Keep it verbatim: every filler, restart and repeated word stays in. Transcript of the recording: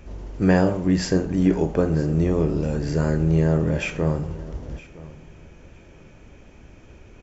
Mel recently opened A New Lasagna Restaurant